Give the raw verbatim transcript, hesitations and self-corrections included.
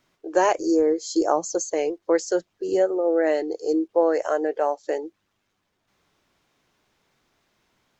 That year she also sang for Sophia Loren in Boy on a Dolphin.